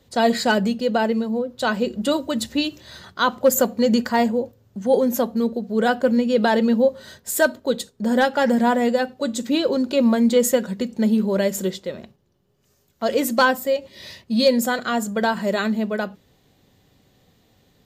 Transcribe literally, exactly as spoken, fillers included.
चाहे शादी के बारे में हो, चाहे जो कुछ भी आपको सपने दिखाए हो वो उन सपनों को पूरा करने के बारे में हो, सब कुछ धरा का धरा रहेगा। कुछ भी उनके मन जैसे घटित नहीं हो रहा है इस रिश्ते में। और इस बात से ये इंसान आज बड़ा हैरान है, बड़ा